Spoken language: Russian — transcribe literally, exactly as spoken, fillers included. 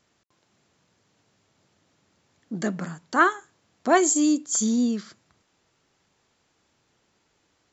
доброта позитив